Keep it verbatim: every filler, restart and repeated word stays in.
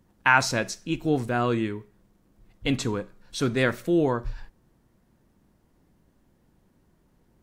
assets, equal value into it. So therefore,